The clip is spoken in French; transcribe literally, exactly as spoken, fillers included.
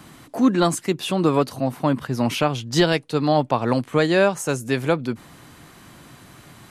Le coût de l'inscription de votre enfant est pris en charge directement par l'employeur. Ça se développe de